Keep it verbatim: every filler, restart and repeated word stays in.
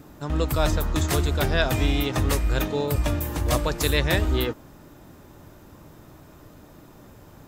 हम लोग का सब कुछ हो चुका है, अभी हम लोग घर को वापस चले हैं। ये